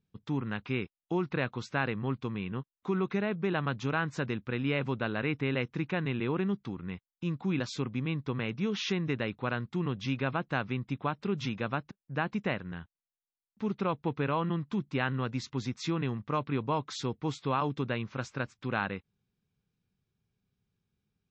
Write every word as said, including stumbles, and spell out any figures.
notturna che, oltre a costare molto meno, collocherebbe la maggioranza del prelievo dalla rete elettrica nelle ore notturne, in cui l'assorbimento medio scende dai quarantuno gigawatt a ventiquattro gigawatt, dati Terna. Purtroppo però non tutti hanno a disposizione un proprio box o posto auto da infrastrutturare.